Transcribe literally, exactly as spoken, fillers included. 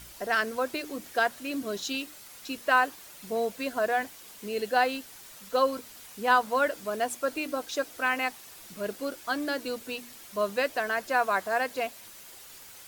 रानवटी उदकांतली म्हशी, चिताल, भोंवपी हरण, निलगाई, गौर ह्या व्हड वनस्पतिभक्षक प्राण्यांक भरपूर अन्न दिवपी भव्य तणाच्या वाठाराचें